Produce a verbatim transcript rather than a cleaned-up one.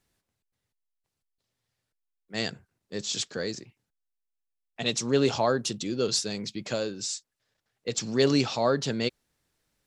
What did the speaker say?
Man, it's just crazy. And it's really hard to do those things because it's really hard to make